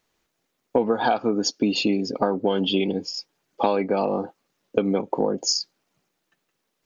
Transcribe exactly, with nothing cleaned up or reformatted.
Over half of the species are one genus, Polygala, the milkworts.